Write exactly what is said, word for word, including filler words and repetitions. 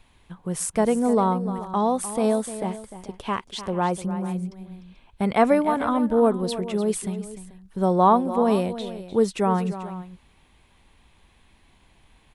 was scudding along with all sails set to catch the rising wind, and everyone on board was rejoicing, for the long voyage was drawing.